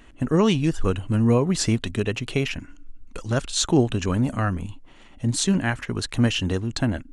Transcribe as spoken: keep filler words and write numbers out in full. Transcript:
In early youthhood, Monroe received a good education, but left school to join the Army, and soon after was commissioned a lieutenant.